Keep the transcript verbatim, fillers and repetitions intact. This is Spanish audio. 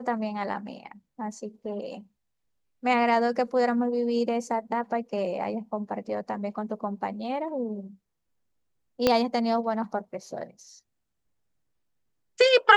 también a la mía. Así que me agradó que pudiéramos vivir esa etapa y que hayas compartido también con tus compañeros y, y hayas tenido buenos profesores. Sí, por